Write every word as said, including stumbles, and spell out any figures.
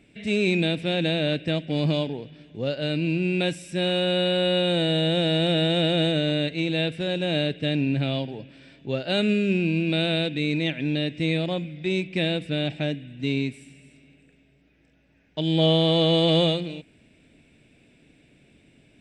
اليتيم فلا تقهر وأما السائل فلا تنهر وأما بنعمة ربك فحدث. الله